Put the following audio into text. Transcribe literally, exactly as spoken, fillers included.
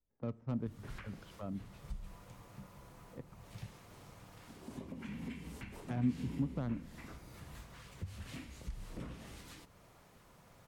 Das fand ich ganz spannend. Ähm, ich muss sagen,